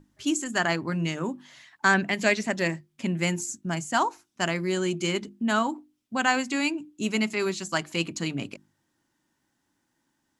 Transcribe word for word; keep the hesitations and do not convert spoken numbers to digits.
pieces that I were new. Um, and so I just had to convince myself that I really did know what I was doing, even if it was just like fake it till you make it.